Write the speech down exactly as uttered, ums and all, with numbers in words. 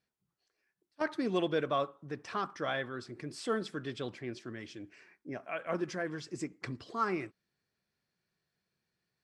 Talk to me a little bit about the top drivers and concerns for digital transformation. You know, are, are the drivers, is it compliance?